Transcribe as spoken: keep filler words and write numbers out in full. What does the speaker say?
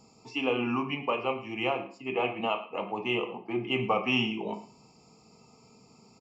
aussi le lobbying, par exemple, du Real. Si le Real venait à apporter Mbappé, on